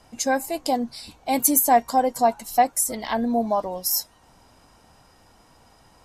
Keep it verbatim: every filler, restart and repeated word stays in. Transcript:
nootropic and antipsychotic-like effects in animal models.